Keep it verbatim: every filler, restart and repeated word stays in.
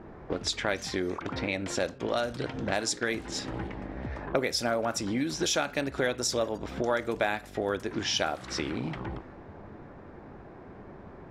Let's try to obtain said blood. That is great. Okay, so now I want to use the shotgun to clear out this level before I go back for the Ushabti.